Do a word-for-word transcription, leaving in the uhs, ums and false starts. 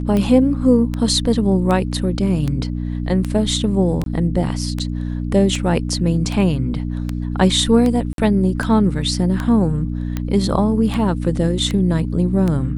by him who hospitable rites ordained, and first of all and best those rites maintained, I swear that friendly converse and a home is all we have for those who nightly roam.